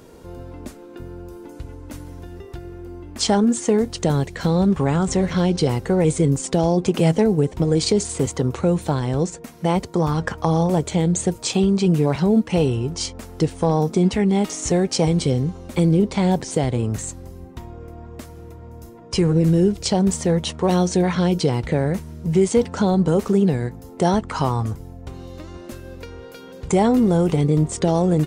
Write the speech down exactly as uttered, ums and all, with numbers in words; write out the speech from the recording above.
Chumsearch dot com browser hijacker is installed together with malicious system profiles that block all attempts of changing your home page, default internet search engine, and new tab settings. To remove Chumsearch browser hijacker, visit combo cleaner dot com. Download and install in